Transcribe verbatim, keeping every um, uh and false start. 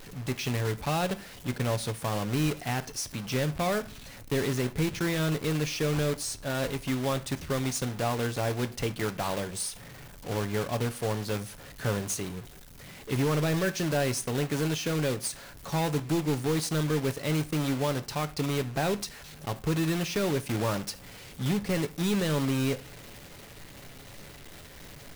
Dictionary Pod. You can also follow me at SpeedJampar. There is a Patreon in the show notes. Uh, if you want to throw me some dollars, I would take your dollars or your other forms of currency. If you want to buy merchandise, the link is in the show notes. Call the Google Voice number with anything you want to talk to me about. I'll put it in a show if you want. You can email me